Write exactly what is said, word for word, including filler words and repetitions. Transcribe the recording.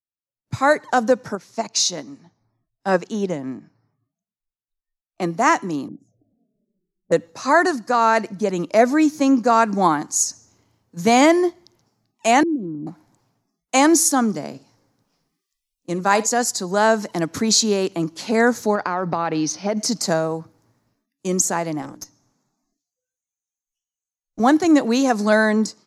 part of the perfection of Eden. And that means that part of God getting everything God wants, then and now and someday, invites us to love and appreciate and care for our bodies head to toe, inside and out. One thing that we have learned